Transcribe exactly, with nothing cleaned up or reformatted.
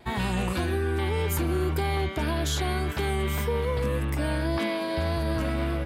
宽容足够把伤痕覆盖。